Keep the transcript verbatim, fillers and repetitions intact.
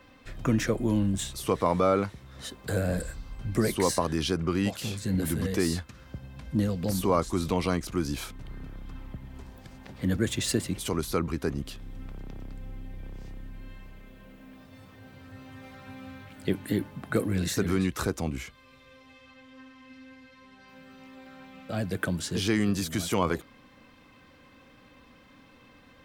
gunshot wounds, soit par balle, uh, bricks, soit par des jets de briques ou de bouteilles, soit à cause d'engins explosifs. In a British city. Sur le sol britannique. It, it got really C'est devenu très tendu. J'ai eu une discussion avec